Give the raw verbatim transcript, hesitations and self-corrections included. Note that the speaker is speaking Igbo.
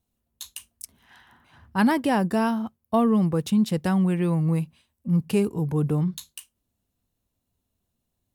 Anaghị aga ọrụ ụbọchị ncheta nnwere onwe nke obodo m.